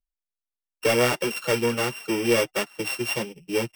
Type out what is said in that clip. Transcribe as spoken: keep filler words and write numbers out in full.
jada euskaldunak zubiak eta krisizen biek